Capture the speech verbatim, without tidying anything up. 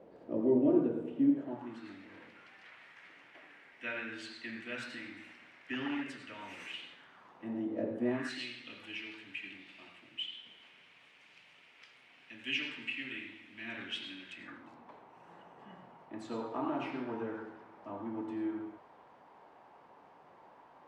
Uh, we're one of the few companies in the world that is investing billions of dollars in the advancing of visual computing platforms. And visual computing matters in entertainment. And so I'm not sure whether uh, we will do